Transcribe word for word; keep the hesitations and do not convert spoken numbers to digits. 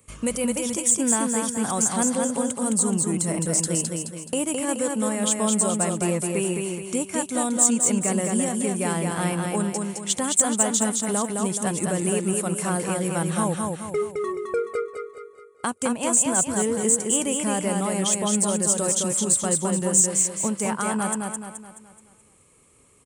Mit den wichtigsten Nachrichten aus Handel und Konsumgüterindustrie. Edeka wird neuer Sponsor beim D F B, Decathlon zieht in Galeria-Filialen ein und Staatsanwaltschaft glaubt nicht an Überleben von Karl Erivan Haup. Ab dem ersten April ist Edeka der neue Sponsor des Deutschen Fußballbundes und der A N A T